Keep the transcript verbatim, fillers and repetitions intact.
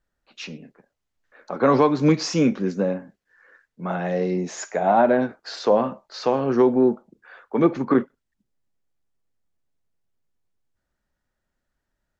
que tinha, cara. Eram jogos muito simples, né? Mas, cara, só, só jogo. Como eu.